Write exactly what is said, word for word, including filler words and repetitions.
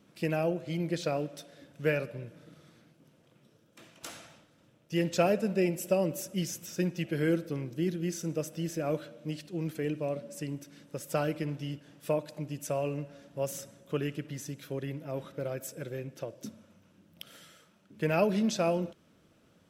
genau hingeschaut werden. Die entscheidende Instanz ist, sind die Behörden. Wir wissen, dass diese auch nicht unfehlbar sind. Das zeigen die Fakten, die Zahlen, was Kollege Bisig vorhin auch bereits erwähnt hat. Genau hinschauen